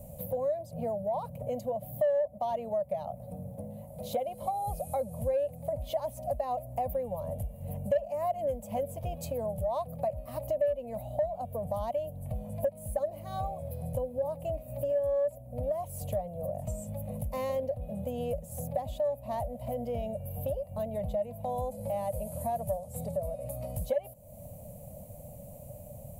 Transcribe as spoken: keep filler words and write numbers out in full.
forms your walk into a full body workout. Jetty poles are great for just about everyone. They add an intensity to your walk by activating your whole upper body, but somehow the walking feels less strenuous. And the special patent-pending feet on your jetty poles add incredible stability. Jetty